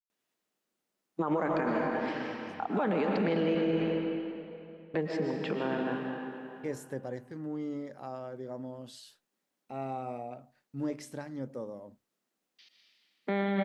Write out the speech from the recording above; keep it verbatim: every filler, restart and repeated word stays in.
No, Murakami. Ah, bueno, yo también leí Pensé mucho, la verdad. Que te parece muy, ah, digamos, ah, muy extraño todo.